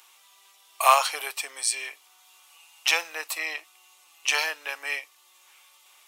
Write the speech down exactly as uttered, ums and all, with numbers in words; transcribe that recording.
ahiretimizi, cenneti, cehennemi,